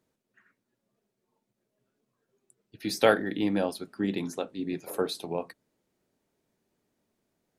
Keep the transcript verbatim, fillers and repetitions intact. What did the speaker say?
If you start your emails with greetings, let me be the first to welcome.